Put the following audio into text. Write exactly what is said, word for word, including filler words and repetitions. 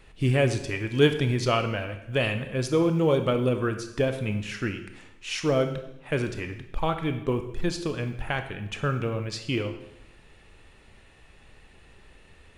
He hesitated, lifting his automatic, then, as though annoyed by Leverett's deafening shriek, shrugged, hesitated, pocketed both pistol and packet, and turned on his heel.